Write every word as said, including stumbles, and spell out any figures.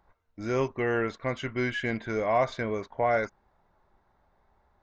Zilker's contribution to Austin was quite